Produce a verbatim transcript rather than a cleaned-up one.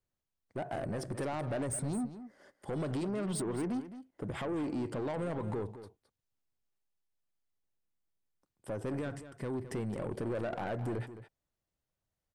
لا، ناس بتلعب بقالها سنين، فهم جيمرز اوريدي، فبيحاولوا يطلعوا منها بجات، فترجع تتكود تاني او ترجع لا اعدل.